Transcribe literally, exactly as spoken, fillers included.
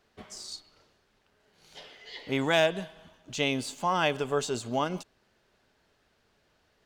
We read James five, the verses one